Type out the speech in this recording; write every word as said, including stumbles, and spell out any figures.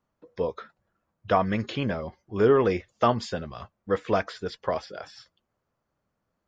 book, Domenichino, literally "thumb cinema", reflects this process.